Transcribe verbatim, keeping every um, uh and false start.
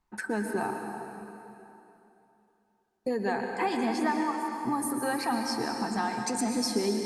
特色。对的，他以前是在莫莫斯科上学，好像之前是学医。